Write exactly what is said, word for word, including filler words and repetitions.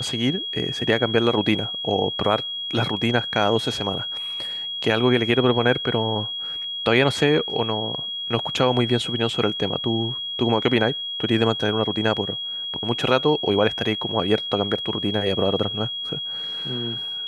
seguir eh, sería cambiar la rutina o probar las rutinas cada doce semanas, que es algo que le quiero proponer, pero todavía no sé o no, no he escuchado muy bien su opinión sobre el tema. ¿Tú, tú cómo qué opináis? ¿Tú eres de mantener una rutina por, por mucho rato o igual estaréis como abierto a cambiar tu rutina y a probar otras nuevas? Sí. Mm.